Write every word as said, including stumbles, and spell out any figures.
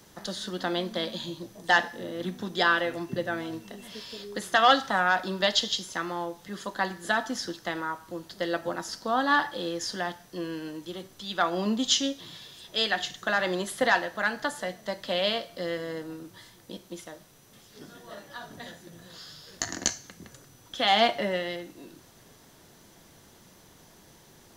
assolutamente da eh, ripudiare completamente. Questa volta invece ci siamo più focalizzati sul tema appunto della buona scuola e sulla mh, direttiva undici e la circolare ministeriale quarantasette che eh, mi, mi serve. che eh,